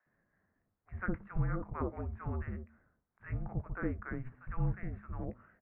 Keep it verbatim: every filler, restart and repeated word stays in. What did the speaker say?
三崎町役場本町で全国大会出場選手の